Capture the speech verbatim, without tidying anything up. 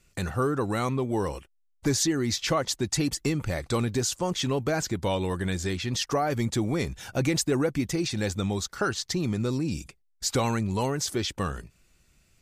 and heard around the world. The series charts the tape's impact on a dysfunctional basketball organization striving to win against their reputation as the most cursed team in the league. Starring Lawrence Fishburne.